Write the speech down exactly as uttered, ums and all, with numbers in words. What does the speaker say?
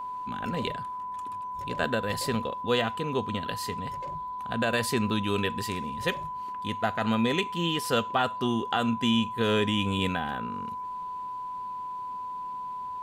Mana ya? Kita ada resin kok. Gue yakin gue punya resin ya. Ada resin tujuh unit di sini. Sip. Kita akan memiliki sepatu anti kedinginan.